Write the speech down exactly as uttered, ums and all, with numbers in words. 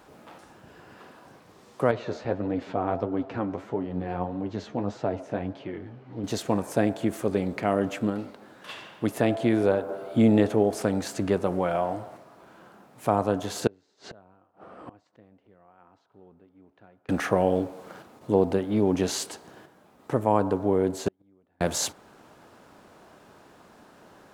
Gracious Heavenly Father, we come before you now and we just want to say thank you. We just want to thank you for the encouragement. We thank you that you knit all things together well. Father, just as uh, I stand here, I ask, Lord, that you will take control. Lord, that you will just provide the words that you would have spoken.